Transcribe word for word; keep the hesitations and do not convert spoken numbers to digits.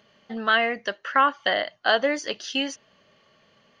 admired the Prophet, others accused